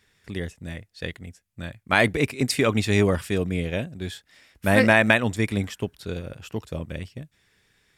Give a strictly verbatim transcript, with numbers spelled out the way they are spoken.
geleerd. Nee, zeker niet. Nee. Maar ik, ik interview ook niet zo heel erg veel meer. Hè? Dus mijn, mijn, mijn ontwikkeling stopt, uh, stokt wel een beetje.